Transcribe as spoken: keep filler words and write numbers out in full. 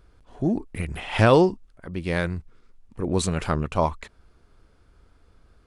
"Who in hell?" I began, but it wasn't a time to talk.